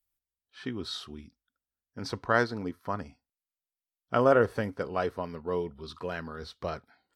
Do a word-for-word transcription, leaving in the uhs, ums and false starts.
She was sweet and surprisingly funny. I let her think that life on the road was glamorous, but